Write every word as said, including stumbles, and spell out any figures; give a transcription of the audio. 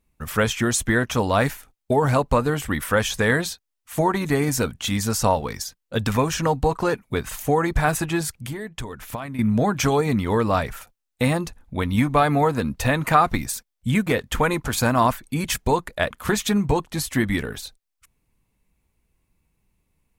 Refresh your spiritual life or help others refresh theirs? forty Days of Jesus Always, a devotional booklet with forty passages geared toward finding more joy in your life. And when you buy more than ten copies, you get twenty percent off each book at Christian Book Distributors.